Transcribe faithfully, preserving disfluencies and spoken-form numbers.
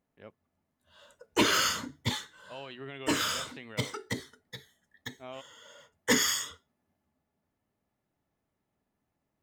Yep. Oh, you were gonna go to the investing route. Oh.